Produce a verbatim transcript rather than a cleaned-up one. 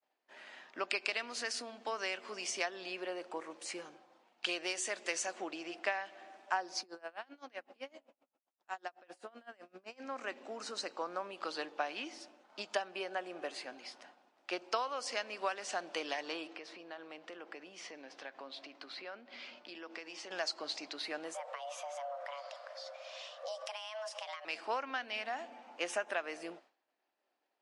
Lo que queremos es un poder judicial libre de corrupción, que dé certeza jurídica al ciudadano de a pie, a la persona de menos recursos económicos del país y también al inversionista. Que todos sean iguales ante la ley, que es finalmente lo que dice nuestra Constitución y lo que dicen las constituciones de países democráticos. Y creemos que la mejor manera es a través de un